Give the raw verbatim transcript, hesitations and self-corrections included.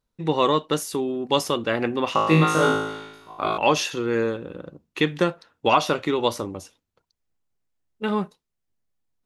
بهارات بس وبصل، ده احنا بنبقى حاطين مثلا عشر كبده وعشرة كيلو بصل مثلا. اهو.